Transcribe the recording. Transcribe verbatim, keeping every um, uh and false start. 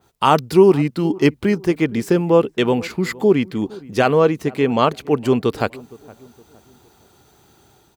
আর্দ্র ঋতু এপ্রিল থেকে ডিসেম্বর এবং শুষ্ক ঋতু জানুয়ারি থেকে মার্চ পর্যন্ত থাকে।